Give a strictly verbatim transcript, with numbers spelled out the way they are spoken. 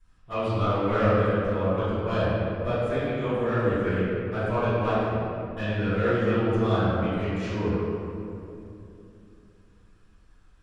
I was not aware of it until I went away, but thinking over everything, I thought it likely, and in a very little time I became sure.